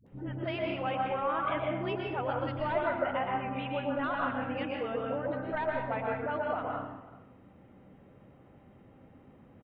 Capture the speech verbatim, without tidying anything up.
The safety lights were on, and police tell us the driver of the S U V was not under the influence or distracted by her cell phone.